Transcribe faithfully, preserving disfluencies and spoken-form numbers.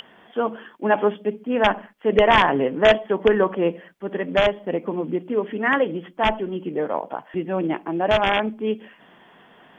una prospettiva federale verso quello che potrebbe essere come obiettivo finale gli Stati Uniti d'Europa. Bisogna andare avanti